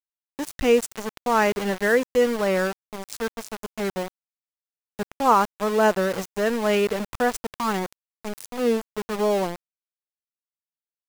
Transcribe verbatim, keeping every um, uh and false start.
This paste is applied in a very thin layer to the surface of the table. The cloth or leather is then laid and pressed upon it and smoothed with a roller.